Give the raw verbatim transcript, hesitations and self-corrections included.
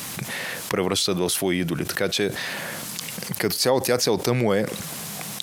превръщат в свои идоли. Така че като цяло тя целта му е